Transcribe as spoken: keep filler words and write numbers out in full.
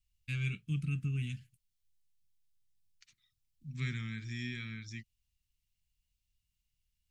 A ver, otra tuya. Bueno, a ver si, a ver si